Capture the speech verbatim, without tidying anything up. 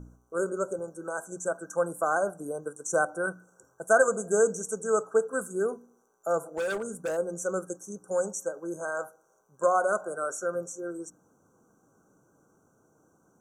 We're going to be looking into Matthew chapter twenty-five, the end of the chapter. I thought it would be good just to do a quick review of where we've been and some of the key points that we have brought up in our sermon series.